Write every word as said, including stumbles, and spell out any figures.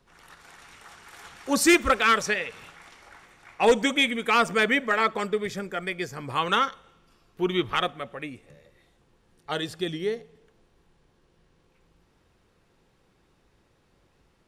उसी प्रकार से औद्योगिक विकास में भी बड़ा कंट्रीब्यूशन करने की संभावना पूर्वी भारत में पड़ी है और इसके लिए